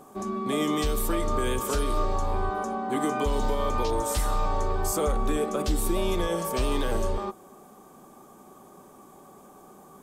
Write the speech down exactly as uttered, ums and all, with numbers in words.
Need me a freak, bed freak. You can blow bubbles. Suck dick like you fiendin', fiendin'.